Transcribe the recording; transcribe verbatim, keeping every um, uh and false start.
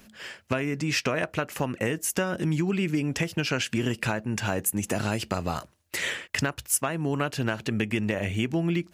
weil die Steuerplattform Elster im Juli wegen technischer Schwierigkeiten teils nicht erreichbar war. Knapp zwei Monate nach dem Beginn der Erhebung liegt